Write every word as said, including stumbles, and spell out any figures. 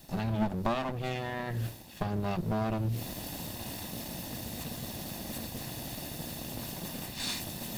And I'm going to go to the bottom here, find that bottom.